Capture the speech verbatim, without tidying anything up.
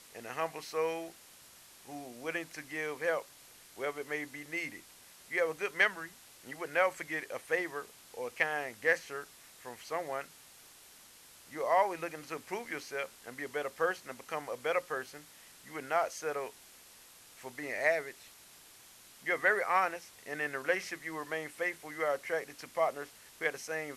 and a humble soul who are willing to give help wherever it may be needed. You have a good memory. You would never forget a favor or a kind gesture from someone. You're always looking to improve yourself and be a better person and become a better person. You would not settle for being average. You're very honest, and in a relationship you remain faithful. You are attracted to partners who have the same